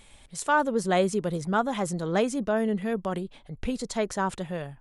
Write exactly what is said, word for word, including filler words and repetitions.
His father was lazy, but his mother hasn't a lazy bone in her body, and Peter takes after her.